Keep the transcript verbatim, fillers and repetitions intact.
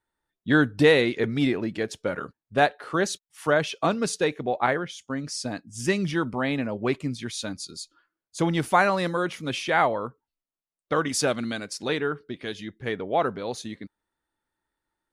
your day immediately gets better. That crisp, fresh, unmistakable Irish Spring scent zings your brain and awakens your senses. So when you finally emerge from the shower, thirty-seven minutes later, because you pay the water bill so you can